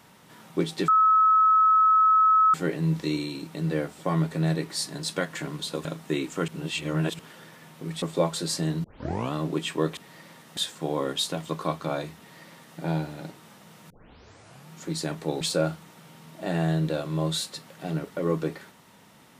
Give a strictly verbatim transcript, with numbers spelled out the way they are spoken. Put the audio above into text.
which differ in the in their pharmacokinetics and spectrum. So the first one is Sharonest, which is fluoxetine, uh, which works for staphylococci, uh, for example, and uh, most anaerobic